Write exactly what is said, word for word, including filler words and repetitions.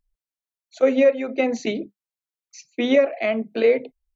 So here you can see sphere and plate.